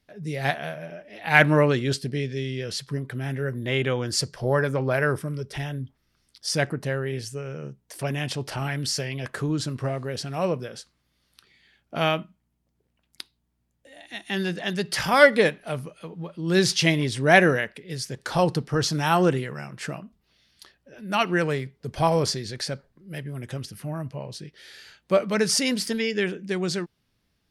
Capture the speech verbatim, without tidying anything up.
the uh, admiral that used to be the uh, supreme commander of NATO in support of the letter from the ten secretaries, the Financial Times saying a coup's in progress, and all of this. Uh, and, the, and the target of Liz Cheney's rhetoric is the cult of personality around Trump. Not really the policies, except maybe when it comes to foreign policy. But, but it seems to me there, there was a